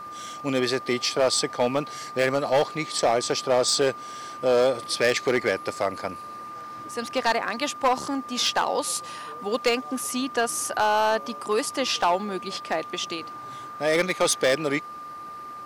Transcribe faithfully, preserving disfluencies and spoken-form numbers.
Universitätsstraße kommen, weil man auch nicht zur Alserstraße äh, zweispurig weiterfahren kann. Sie haben es gerade angesprochen, die Staus. Wo denken Sie, dass äh, die größte Staumöglichkeit besteht? Na, eigentlich aus beiden Richtungen.